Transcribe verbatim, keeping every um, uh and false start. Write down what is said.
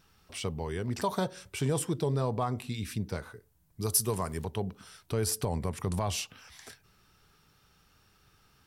przebojem i trochę przyniosły to neobanki i fintechy. Zdecydowanie, bo to, to jest to. Na przykład wasz